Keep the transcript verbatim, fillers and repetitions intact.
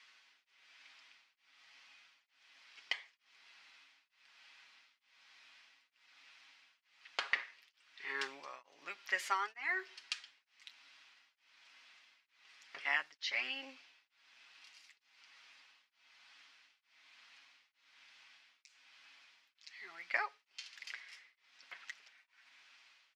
And we'll loop this on there. Add the chain. Here we go.